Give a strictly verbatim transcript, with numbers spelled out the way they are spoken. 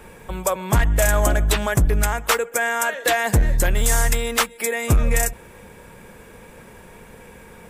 நம்ப மாட்டேன் உனக்கு மட்டும் நான் கொடுப்பேன் ஆட்ட தனியா நீ நிக்கிற இங்க